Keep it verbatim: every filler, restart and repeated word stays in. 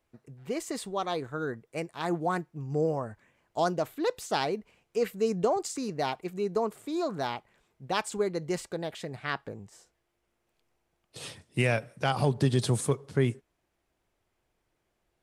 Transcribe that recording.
This is what I heard, and I want more. On the flip side, if they don't see that, if they don't feel that, that's where the disconnection happens. Yeah, that whole digital footprint